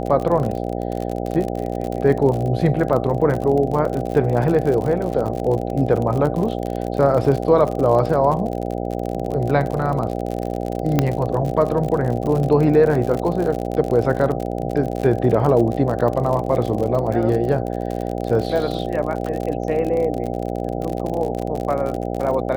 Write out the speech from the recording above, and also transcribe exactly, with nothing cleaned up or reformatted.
patrones, ¿sí? Entonces, con un simple patrón, por ejemplo, terminas el efe dos ele o te, o, y terminas la cruz, o sea, haces toda la, la base de abajo en blanco nada más, y encontrás un patrón, por ejemplo, en dos hileras y tal cosa, ya te puedes sacar, te, te tiras a la última capa nada más para resolver la amarilla, claro. Y ya. O sea, es, claro, eso se llama el, el ce ele ele, es como, como para, para botar